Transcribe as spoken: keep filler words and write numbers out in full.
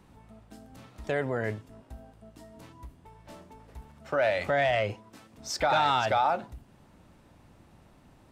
Third word. Pray. Pray. Sky. God. God?